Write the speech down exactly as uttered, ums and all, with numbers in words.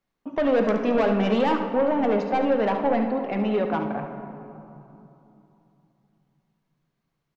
El Polideportivo Almería juega en el Estadio de la Juventud Emilio Campra.